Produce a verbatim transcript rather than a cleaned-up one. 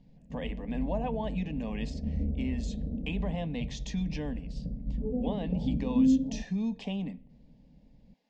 for Abram. And what I want you to notice is Abraham makes two journeys. One, he goes to Canaan.